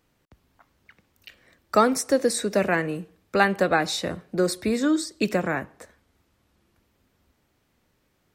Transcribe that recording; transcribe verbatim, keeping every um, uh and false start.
Consta de soterrani, planta baixa, dos pisos i terrat.